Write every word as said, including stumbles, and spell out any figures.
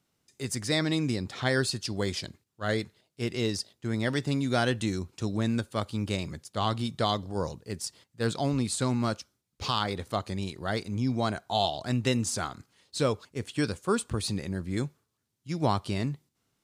it's examining the entire situation, right? It is doing everything you got to do to win the fucking game. It's dog eat dog world. It's there's only so much pie to fucking eat, right? And you want it all and then some. So if you're the first person to interview, you walk in,